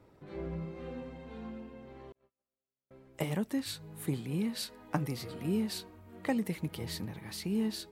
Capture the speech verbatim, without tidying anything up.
Έρωτες, φιλίες, αντιζηλίες, καλλιτεχνικές συνεργασίες,